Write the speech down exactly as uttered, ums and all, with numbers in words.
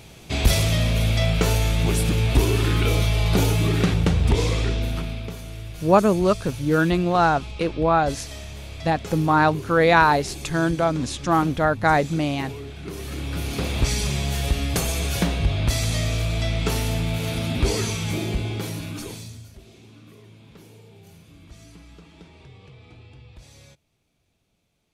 What a look of yearning love it was that the mild gray eyes turned on the strong dark-eyed man.